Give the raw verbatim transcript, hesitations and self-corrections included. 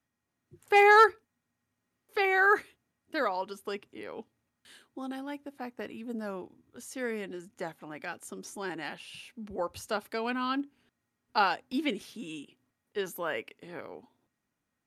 Fair. Fair. They're all just like, ew. Well, and I like the fact that even though Sirian has definitely got some Slaanesh warp stuff going on, uh, even he is like, ew.